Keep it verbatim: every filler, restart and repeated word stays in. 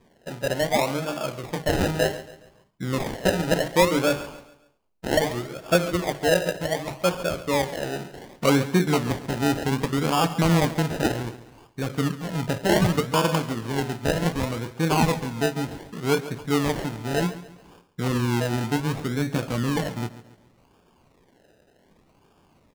مجموعة من الأسباب حفظ الأسباب محتاج أسباب ويستدر بالحدود انت بالعكس منها تنسى لكن انت فاهم بتبرمج ازاي بتبرمج لما بتكون عارف البيزنس ريسك له ماشي ازاي البيزنس اللي انت هتعمله